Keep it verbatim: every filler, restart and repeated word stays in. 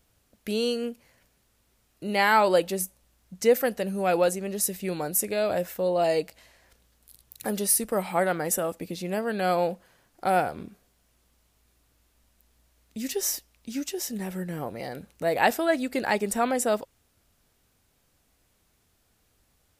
being now, like, just different than who I was even just a few months ago. I feel like I'm just super hard on myself because you never know, um, you just, you just never know, man. Like, I feel like you can, I can tell myself